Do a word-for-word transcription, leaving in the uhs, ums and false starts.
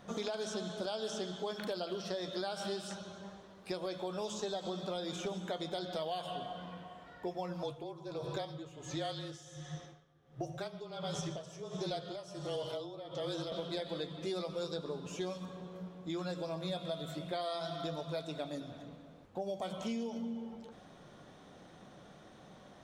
pilares centrales se encuentra la lucha de clases, que reconoce la contradicción capital-trabajo como el motor de los cambios sociales, buscando la emancipación de la clase trabajadora a través de la propiedad colectiva de los medios de producción y una economía planificada democráticamente. Como partido,